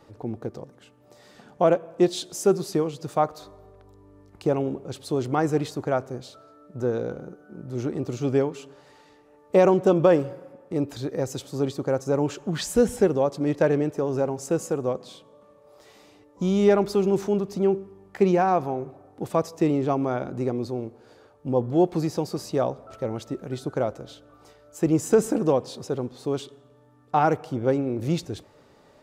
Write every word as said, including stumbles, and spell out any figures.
como católicos. Ora, estes saduceus, de facto, que eram as pessoas mais aristocratas de, de, entre os judeus, eram também, entre essas pessoas aristocratas, eram os, os sacerdotes, maioritariamente eles eram sacerdotes, e eram pessoas, no fundo, tinham, criavam o facto de terem já uma, digamos, um, uma boa posição social, porque eram aristocratas, serem sacerdotes, ou seja, pessoas arqui, bem vistas.